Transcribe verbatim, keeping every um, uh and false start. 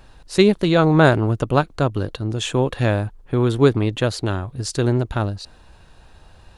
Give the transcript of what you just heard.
See if the young man with the black doublet and the short hair, who was with me just now, is still in the palace."